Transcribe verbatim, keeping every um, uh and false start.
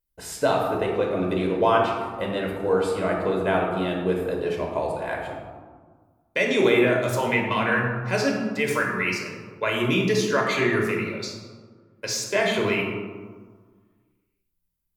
stuff that they click on the video to watch, and then of course, you know, I close it out again with additional calls to action. Ben Uyeda of Homemade Modern has a different reason why you need to structure your videos, especially